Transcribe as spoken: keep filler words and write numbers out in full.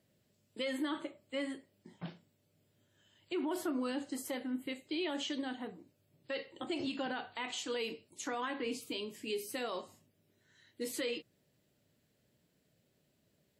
There's nothing, there's, it wasn't worth the seven fifty. I should not have, but I think you got to actually try these things for yourself to see.